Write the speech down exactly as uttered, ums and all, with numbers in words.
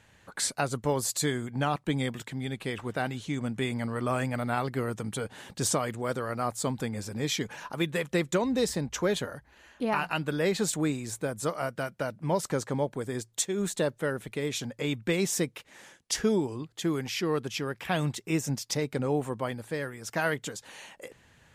as opposed to not being able to communicate with any human being and relying on an algorithm to decide whether or not something is an issue. I mean, they've they've done this in Twitter, yeah. and the latest wheeze that uh, that that Musk has come up with is two-step verification, a basic tool to ensure that your account isn't taken over by nefarious characters.